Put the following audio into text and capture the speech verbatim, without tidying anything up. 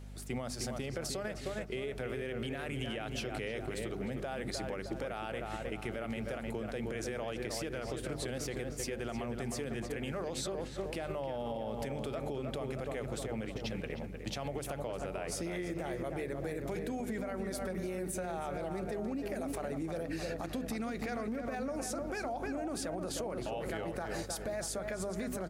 stimola sessantina di persone, e per vedere Binari di ghiaccio, che è questo documentario che si può recuperare e che veramente racconta imprese eroiche sia della costruzione sia, che, sia della manutenzione del trenino rosso, che hanno tenuto da conto, anche perché questo pomeriggio ci andremo. Diciamo questa cosa, dai. Sì, dai, va bene, va bene. Poi tu vivrai un'esperienza veramente unica e la farai vivere a tutti noi, caro il mio Bellons, però noi non siamo da soli, come capita spesso a Casa Svizzera.